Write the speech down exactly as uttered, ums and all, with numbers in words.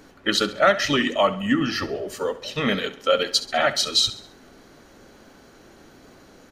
Is it actually unusual for a planet that its axis